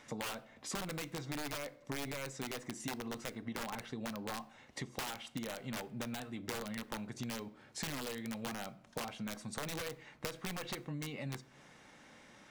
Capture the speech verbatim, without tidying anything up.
It's a lot. Just wanted to make this video guy, for you guys so you guys can see what it looks like if you don't actually want to run, to flash the uh, you know the nightly bill on your phone, because you know sooner or later you're gonna want to flash the next one. So anyway, that's pretty much it from me and this.